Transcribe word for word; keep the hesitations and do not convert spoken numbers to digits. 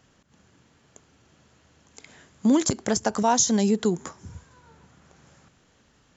мультик простоквашино ютуб